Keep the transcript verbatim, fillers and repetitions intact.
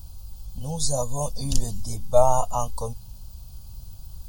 Nous avons eu le débat en commission.